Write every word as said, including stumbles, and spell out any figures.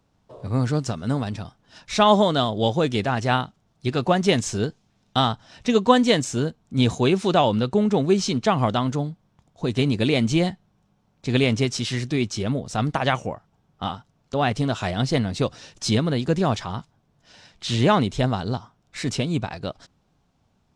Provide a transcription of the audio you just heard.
有朋友说怎么能完成？稍后呢，我会给大家一个关键词啊，这个关键词你回复到我们的公众微信账号当中，会给你个链接。这个链接其实是对节目咱们大家伙儿啊都爱听的海洋现场秀节目的一个调查。只要你填完了，事前一百个，